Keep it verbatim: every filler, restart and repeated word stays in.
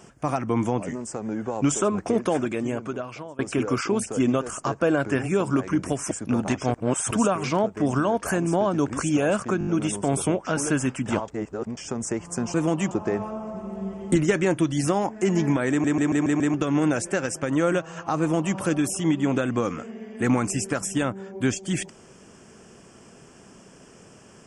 par album vendu. Nous sommes contents de gagner un peu d'argent avec quelque chose qui est notre appel intérieur le plus profond. Nous dépensons tout l'argent pour l'entraînement à nos prières que nous dispensons à ces étudiants. Vendu. Il y a bientôt dix ans, Enigma et les, les, les, les, les d'un monastère espagnol avaient vendu près de six millions d'albums. Les moines cisterciens de Stift